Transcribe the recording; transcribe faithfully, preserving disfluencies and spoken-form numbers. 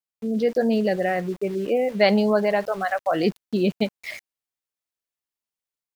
मुझे तो नहीं लग रहा है अभी के लिए, वेन्यू वगैरह तो हमारा कॉलेज ही है।